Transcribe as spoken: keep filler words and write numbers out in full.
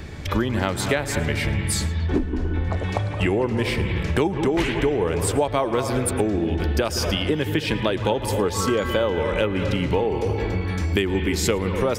Greenhouse gas emissions. Your mission: go door to door and swap out residents' old, dusty, inefficient light bulbs for a C F L or L E D bulb. They will be so impressed